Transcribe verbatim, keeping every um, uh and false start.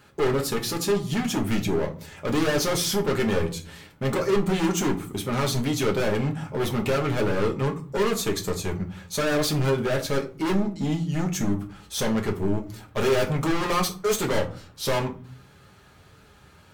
undertekster til YouTube-videoer. Og det er altså super genialt. Man går ind på YouTube, hvis man har sine videoer derinde, og hvis man gerne vil have lavet nogle undertekster til dem, så er der simpelthen et værktøj inde i YouTube, som man kan bruge. Og det er den gode Lars Østergaard, som